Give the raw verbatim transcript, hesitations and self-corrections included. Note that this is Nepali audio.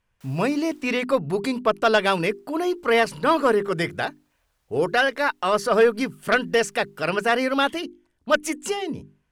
मैले तिरेको बुकिङ पत्ता लगाउने कुनै प्रयास नगरेको देख्दा होटलका असहयोगी फ्रन्ट डेस्कका कर्मचारीहरूमाथि म चिच्याएँ नि।